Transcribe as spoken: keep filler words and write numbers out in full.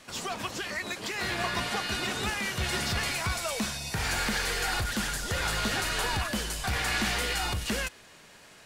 Representing the game, motherfucker, your name is a chain hollow.